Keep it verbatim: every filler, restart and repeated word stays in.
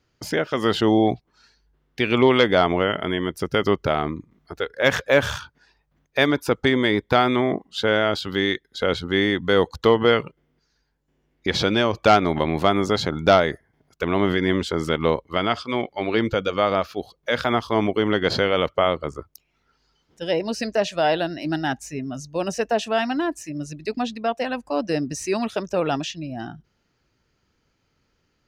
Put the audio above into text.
השיח הזה שהוא תרלו לגמרי, אני מצטט אותם, איך, איך הם מצפים מאיתנו שהשביעי, שהשביעי באוקטובר ישנה אותנו במובן הזה של די, אתם לא מבינים שזה לא, ואנחנו אומרים את הדבר ההפוך, איך אנחנו אמורים לגשר על הפער הזה? תראה, אם עושים את ההשוואה עם הנאצים, אז בואו נעשה את ההשוואה עם הנאצים, אז זה בדיוק מה שדיברתי עליו קודם, בסיום מלחמת העולם השנייה,